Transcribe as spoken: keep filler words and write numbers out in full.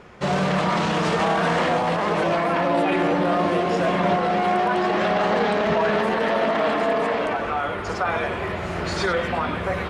It's about it. It's two at point.